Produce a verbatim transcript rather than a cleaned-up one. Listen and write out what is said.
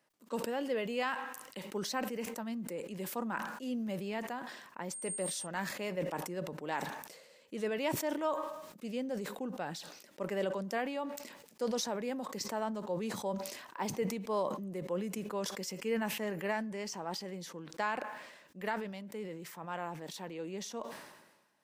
Cospedal debería expulsar directamente y de forma inmediata a este personaje del Partido Popular. Y debería hacerlo pidiendo disculpas, porque de lo contrario todos sabríamos que está dando cobijo a este tipo de políticos que se quieren hacer grandes a base de insultar gravemente y de difamar al adversario. Y eso